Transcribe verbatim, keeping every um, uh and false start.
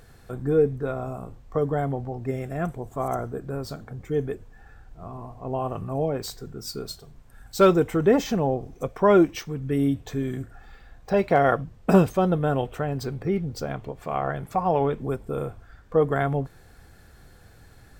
A good uh, programmable gain amplifier that doesn't contribute uh, a lot of noise to the system. So the traditional approach would be to take our fundamental transimpedance amplifier and follow it with the programmable